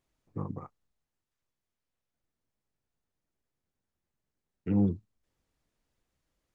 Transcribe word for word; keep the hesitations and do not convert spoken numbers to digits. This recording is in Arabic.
طبعا. مم.